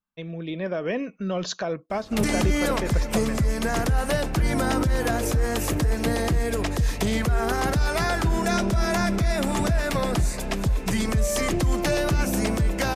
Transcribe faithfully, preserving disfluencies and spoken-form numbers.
Ai, moliner de vent, no els cal pas notari per fer testament. Que llenará de primaveras este enero y bajará la luna para que juguemos. Dime si tú te vas y me